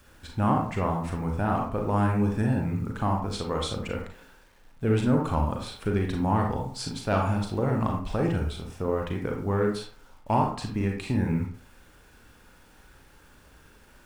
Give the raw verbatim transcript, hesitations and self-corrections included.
not drawn from without, but lying within the compass of our subject. There is no cause for thee to marvel, since thou hast learned on Plato's authority that words ought to be akin